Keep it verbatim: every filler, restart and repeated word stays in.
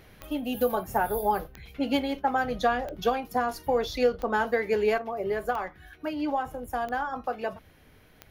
hindi dumagsa roon. Iginit naman ni Joint Task Force Shield Commander Guillermo Eleazar, may iwasan sana ang paglabas